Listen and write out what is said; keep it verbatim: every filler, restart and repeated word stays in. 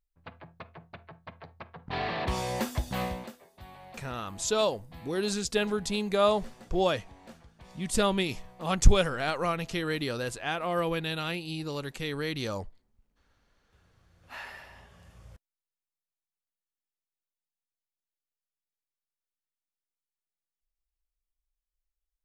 So, where does this Denver team go? Boy, you tell me on Twitter, at Ronnie K Radio. That's at R O N N I E, the letter K Radio.